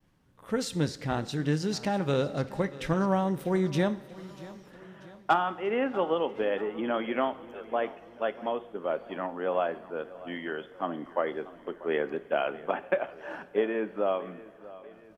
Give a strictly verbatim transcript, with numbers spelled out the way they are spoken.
Christmas concert, is this kind of a, a quick turnaround for you, Jim? Um, it is a little bit. You know, you don't, like like most of us, you don't realize that New Year is coming quite as quickly as it does. But it is, um,